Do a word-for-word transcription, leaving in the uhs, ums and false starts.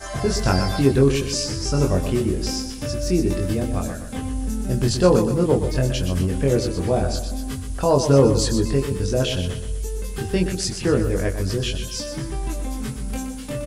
This time Theodosius, son of Arcadius, succeeded to the empire, and bestowing little attention on the affairs of the West, caused those who had taken possession to think of securing their acquisitions.